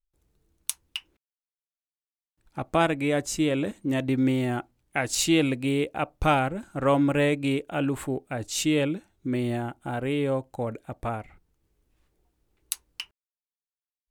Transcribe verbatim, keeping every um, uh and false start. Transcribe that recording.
Apar gi achiel nyadi mia achiel gi apar romre gi alufu achiel mia ariyo kod apar.